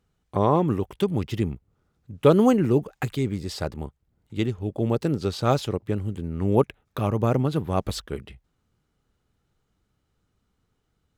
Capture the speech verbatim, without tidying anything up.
عام لوٗکھ تہٕ مجرم دونونی لوٚگ اکی وز صدمہ ییٚلہ حکومتن زٕ ساس رۄپین ہُند نوٹ کارٕبارٕ منٛزٕ واپس کٔڈۍ